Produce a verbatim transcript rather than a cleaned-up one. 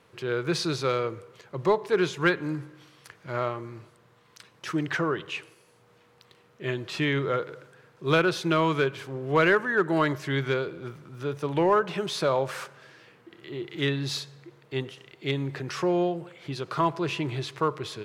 Uh, this is a, a book that is written um, to encourage and to uh, let us know that whatever you're going through, the, the, the Lord himself is in, in control. He's accomplishing his purposes.